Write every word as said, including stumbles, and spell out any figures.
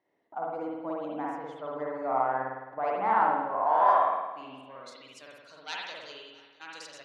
a really poignant message for where we are right now. We're all being forced to be sort of collectively, not just as a